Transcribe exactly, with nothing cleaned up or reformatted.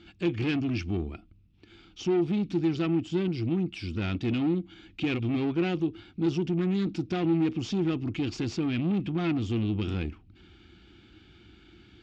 a Grande Lisboa. Sou ouvinte desde há muitos anos, muitos da Antena um, que era do meu agrado, mas ultimamente tal não me é possível porque a recepção é muito má na zona do Barreiro.